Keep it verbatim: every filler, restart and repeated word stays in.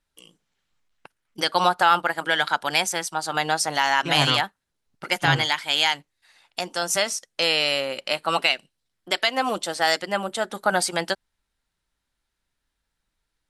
de cómo estaban, por ejemplo, los japoneses, más o menos en la Edad Claro, Media, porque estaban en claro. la Heian. Entonces, eh, es como que depende mucho, o sea, depende mucho de tus conocimientos